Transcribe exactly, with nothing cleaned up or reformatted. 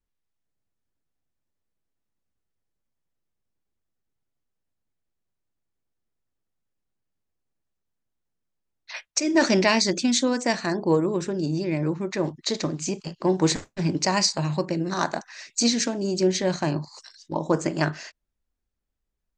真的很扎实。听说在韩国，如果说你一人，如果说这种这种基本功不是很扎实的话，会被骂的。即使说你已经是很火或怎样，